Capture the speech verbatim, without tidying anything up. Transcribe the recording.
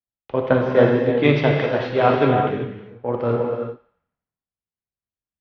Potansiyelli bir genç arkadaş yardım ediyor. Orada